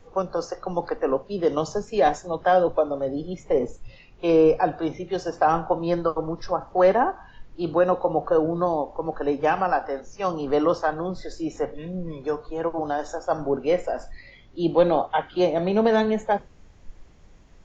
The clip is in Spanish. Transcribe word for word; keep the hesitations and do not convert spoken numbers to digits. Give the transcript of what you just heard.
entonces como que te lo pide. No sé si has notado cuando me dijiste que al principio se estaban comiendo mucho afuera y bueno, como que uno como que le llama la atención y ve los anuncios y dice, mmm, yo quiero una de esas hamburguesas. Y bueno, aquí a mí no me dan estas